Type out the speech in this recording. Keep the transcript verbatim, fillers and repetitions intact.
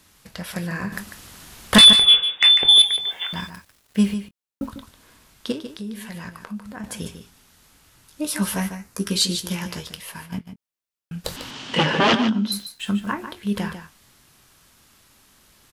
Der Verlag w w w punkt g g verlag punkt a t. Ich hoffe, die Geschichte hat euch gefallen und wir hören uns schon bald wieder.